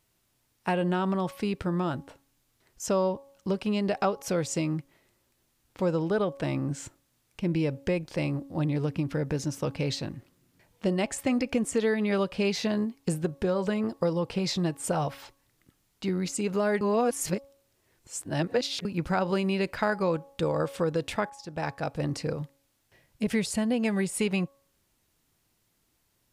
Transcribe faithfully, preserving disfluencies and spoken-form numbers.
at a nominal fee per month. So looking into outsourcing for the little things can be a big thing when you're looking for a business location. The next thing to consider in your location is the building or location itself. Do you receive large orders? You probably need a cargo door for the trucks to back up into. If you're sending and receiving